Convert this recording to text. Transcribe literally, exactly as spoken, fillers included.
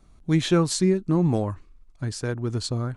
"We shall see it no more," I said with a sigh.